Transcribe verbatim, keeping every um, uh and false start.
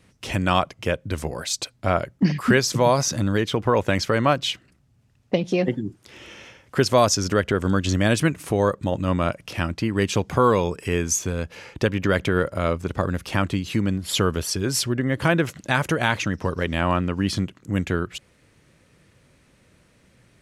cannot get divorced. Uh, Chris Voss and Rachel Pearl, thanks very much. Thank you. Thank you. Chris Voss is the Director of Emergency Management for Multnomah County. Rachel Pearl is the Deputy Director of the Department of County Human Services. We're doing a kind of after-action report right now on the recent winter